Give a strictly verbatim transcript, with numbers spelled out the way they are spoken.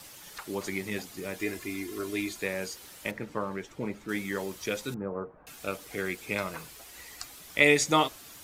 Once again, his identity released as and confirmed as twenty-three-year-old Justin Miller of Perry County. And it's not